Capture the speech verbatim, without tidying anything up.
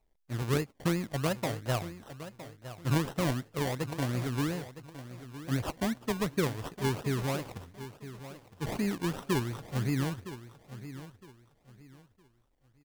and the great queen above all valleys, and his horns are all the corners of the earth, and the stumps of the hills is his right hand. The sea is his, and he knows his.